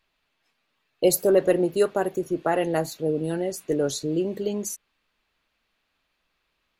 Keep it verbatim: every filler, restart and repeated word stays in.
Esto le permitió participar en las reuniones de los Inklings.